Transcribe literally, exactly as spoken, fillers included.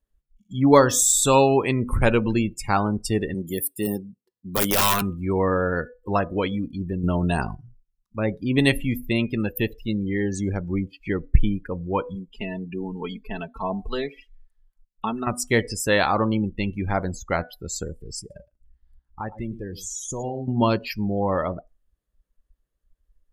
you are so incredibly talented and gifted beyond your, like, what you even know now. Like, even if you think in the fifteen years you have reached your peak of what you can do and what you can accomplish, I'm not scared to say I don't even think you haven't scratched the surface yet. I think there's so much more of